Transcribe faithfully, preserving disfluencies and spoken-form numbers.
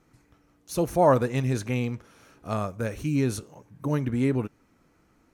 so far that in his game uh, that he is going to be able to